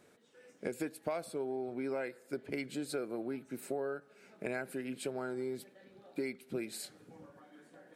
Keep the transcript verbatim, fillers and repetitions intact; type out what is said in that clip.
If it's possible, we like the pages of a week before and after each one of these dates, please.